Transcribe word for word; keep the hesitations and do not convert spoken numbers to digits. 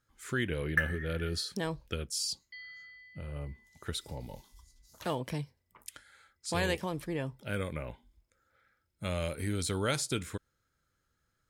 Frito, you know who that is? No. That's um, Chris Cuomo. Oh, okay. So, why do they call him Frito? I don't know. Uh, he was arrested for